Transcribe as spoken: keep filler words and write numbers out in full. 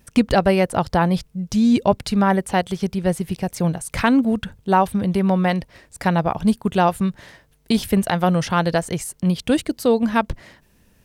Es gibt aber jetzt auch da nicht die optimale zeitliche Diversifikation. Das kann gut laufen in dem Moment, es kann aber auch nicht gut laufen. Ich finde es einfach nur schade, dass ich es nicht durchgezogen habe.